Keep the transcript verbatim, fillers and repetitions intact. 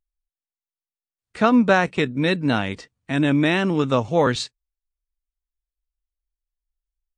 Come back at midnight, and a man with a horse